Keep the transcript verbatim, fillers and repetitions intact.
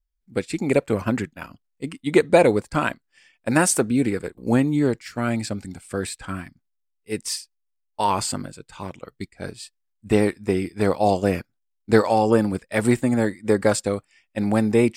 but she can get up to one hundred now. It, you get better with time. And that's the beauty of it. When you're trying something the first time, it's awesome as a toddler because they're, they, they're all in. They're all in with everything, their, their gusto. And when they